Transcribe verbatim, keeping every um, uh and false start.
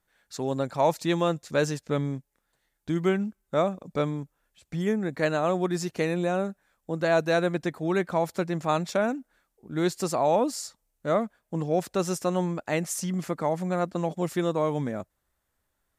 So, und dann kauft jemand, weiß ich, beim Dübeln, ja, beim Spielen, keine Ahnung, wo die sich kennenlernen, und der, der, der mit der Kohle kauft halt den Pfandschein, löst das aus, ja, und hofft, dass es dann um eins Komma sieben verkaufen kann, hat dann nochmal vierhundert Euro mehr.